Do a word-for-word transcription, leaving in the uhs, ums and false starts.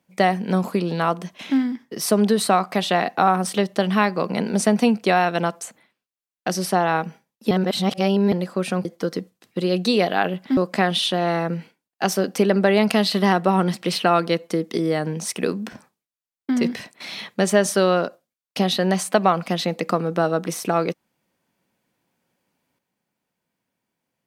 inte någon skillnad. Mm. Som du sa, kanske, ja, han slutar den här gången. Men sen tänkte jag även att, alltså så här, jämförsnäcka in människor som då typ reagerar. Mm. Och kanske, alltså till en början kanske det här barnet blir slaget typ i en skrubb. Mm. Typ. Men sen så kanske nästa barn kanske inte kommer behöva bli slaget.